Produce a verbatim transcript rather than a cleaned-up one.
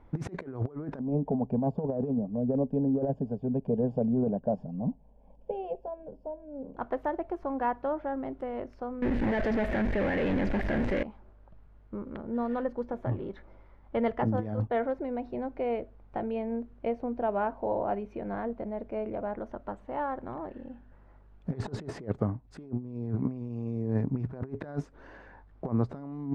Dice que los vuelve también como que más hogareños, ¿no? Ya no tienen ya la sensación de querer salir de la casa, ¿no? Sí, son, son, a pesar de que son gatos, realmente son gatos bastante hogareños, bastante, no, no les gusta salir. En el caso ya. de los perros, me imagino que también es un trabajo adicional tener que llevarlos a pasear, ¿no? Y... Eso sí es cierto. Sí, mi, mi, mis perritas, cuando están